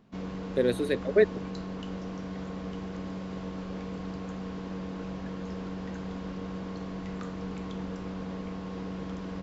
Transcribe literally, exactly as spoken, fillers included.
Pero eso sería bueno.